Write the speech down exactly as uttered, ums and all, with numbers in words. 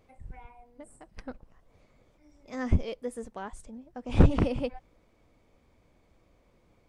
We're friends. uh, it, this is blasting me. Okay.